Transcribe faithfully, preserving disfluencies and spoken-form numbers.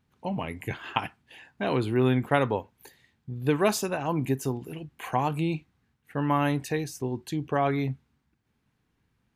Oh my God, that was really incredible. The rest of the album gets a little proggy for my taste, a little too proggy.